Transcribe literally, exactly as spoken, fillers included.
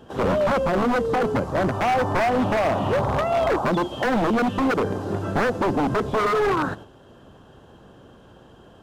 There's happening excitement and high-flying fun. And it's only in theaters. This is in picture.